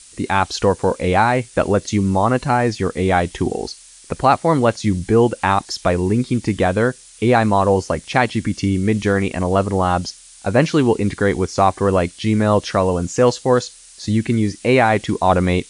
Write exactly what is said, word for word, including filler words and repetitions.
the App Store for A I that lets you monetize your A I tools. The platform lets you build apps by linking together A I models like ChatGPT, Midjourney, and Eleven Labs. Eventually will integrate with software like Gmail, Trello, and Salesforce, so you can use A I to automate